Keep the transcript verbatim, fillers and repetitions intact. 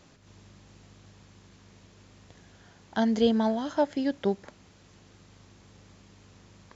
андрей малахов ютуб